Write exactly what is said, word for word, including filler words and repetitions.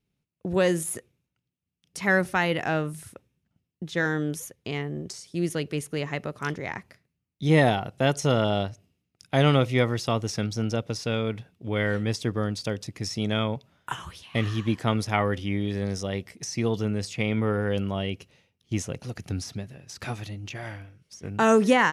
was terrified of germs, and he was like basically a hypochondriac. Yeah, that's a... I don't know if you ever saw the Simpsons episode where Mister Burns starts a casino. Oh, yeah. And he becomes Howard Hughes and is like sealed in this chamber, and like he's like, look at them Smithers, covered in germs. And, oh, yeah.